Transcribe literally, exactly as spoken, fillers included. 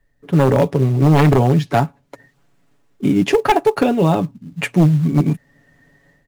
na Europa, não, não lembro onde, tá? E tinha um cara tocando lá, tipo,